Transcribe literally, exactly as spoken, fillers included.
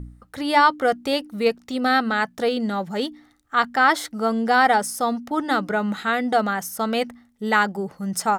क्रिया प्रत्येक व्यक्तिमा मात्रै नभई आकाशगङ्गा र सम्पूर्ण ब्रह्माण्डमा समेत लागु हुन्छ।